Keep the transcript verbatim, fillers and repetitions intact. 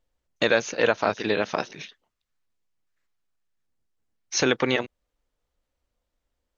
Era, era fácil, era fácil. Se le ponía